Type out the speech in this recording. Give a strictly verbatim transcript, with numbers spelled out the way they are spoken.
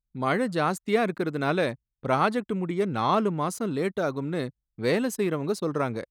மழை ஜாஸ்தியா இருக்கறதுனால ப்ராஜெக்ட் முடிய நாலு மாசம் லேட் ஆகும்னு வேலை செய்றவங்க சொல்றாங்க.